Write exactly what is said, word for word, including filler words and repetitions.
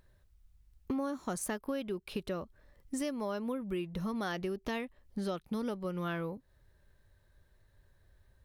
মই সঁচাকৈয়ে দুঃখিত যে মই মোৰ বৃদ্ধ মা দেউতাৰ যত্ন ল'ব নোৱাৰো।